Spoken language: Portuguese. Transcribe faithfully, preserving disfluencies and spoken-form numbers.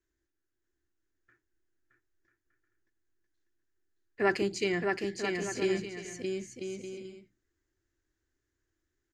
Pela quentinha, pela quentinha, sim, sim, sim, sim.